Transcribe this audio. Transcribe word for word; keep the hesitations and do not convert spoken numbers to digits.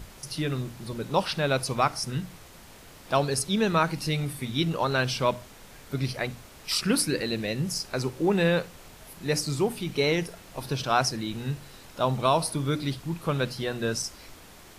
um somit noch schneller zu wachsen. Darum ist E-Mail-Marketing für jeden Online-Shop wirklich ein Schlüsselelement. Also ohne lässt du so viel Geld auf der Straße liegen. Darum brauchst du wirklich gut konvertierendes